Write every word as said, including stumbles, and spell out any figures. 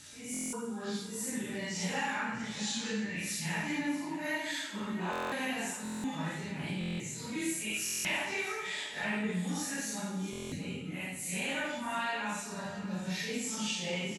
Tellerrand mit verschiedenen Expertinnengruppe und glaube, dass du heute meine bist. Du bist Expertin, dein bewusstes Familienleben. Erzähl doch mal, was du darunter verstehst und stellst.